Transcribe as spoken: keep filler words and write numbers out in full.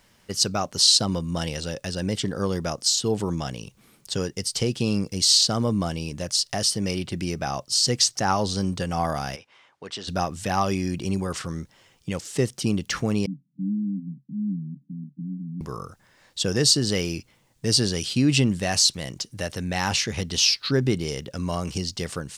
It's about the sum of money, as I, as I mentioned earlier about silver money. So it's taking a sum of money that's estimated to be about six thousand denarii, which is about valued anywhere from, you know, fifteen to twenty. So this is a this is a huge investment that the master had distributed among his different